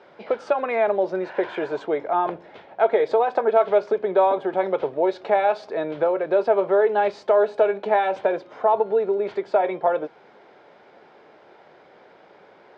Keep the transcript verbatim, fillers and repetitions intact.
We put so many animals in these pictures this week. Um, okay, so last time we talked about Sleeping Dogs, we were talking about the voice cast, and though it does have a very nice star-studded cast, that is probably the least exciting part of the